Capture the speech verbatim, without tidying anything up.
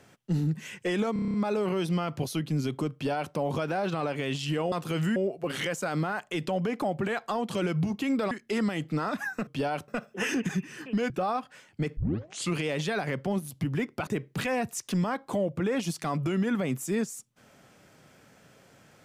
Et là, malheureusement, pour ceux qui nous écoutent, Pierre, ton rodage dans la région, entrevue récemment, est tombé complet entre le booking de l'entrevue et maintenant. Pierre, mais tard, mais tu réagis à la réponse du public parce que t'es pratiquement complet jusqu'en deux mille vingt-six.